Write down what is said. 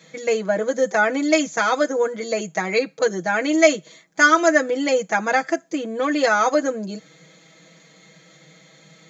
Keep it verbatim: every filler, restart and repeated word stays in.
இல்லை வருவது தானில்லை சாவது ஒன்றில்லை தழைப்பது தானில்லை தாமதமில்லை தமரகத்து இன்னொளி ஆவதும்